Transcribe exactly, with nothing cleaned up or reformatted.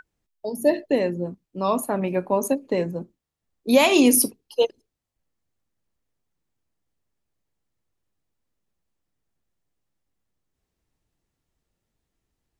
Com certeza. Nossa, amiga, com certeza. E é isso. Porque-